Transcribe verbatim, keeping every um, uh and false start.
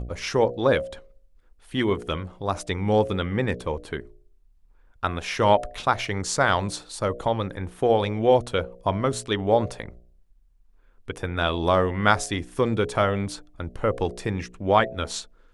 are short-lived, few of them lasting more than a minute or two, and the sharp clashing sounds so common in falling water are mostly wanting. But in their low, massy thundertones and purple-tinged whiteness,